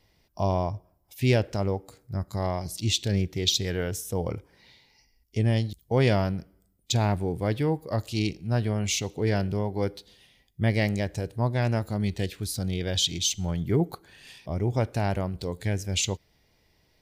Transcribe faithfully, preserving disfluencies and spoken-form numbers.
a fiataloknak az istenítéséről szól. Én egy olyan csávó vagyok, aki nagyon sok olyan dolgot megengedhet magának, amit egy húsz éves is mondjuk. A ruhatáramtól kezdve sok